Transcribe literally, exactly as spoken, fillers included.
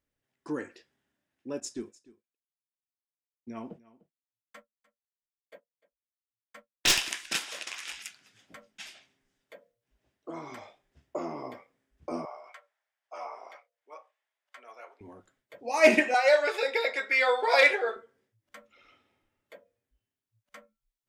Great. Let's do it. No, no. Oh, oh, oh, oh. Well, no, that wouldn't work. Why did I ever think I could be a writer?